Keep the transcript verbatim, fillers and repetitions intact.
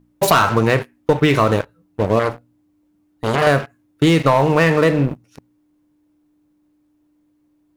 ก็ฝากมึงให้พวกพี่เขาเนี่ยบอกว่าแหมพี่น้องแม่งเล่น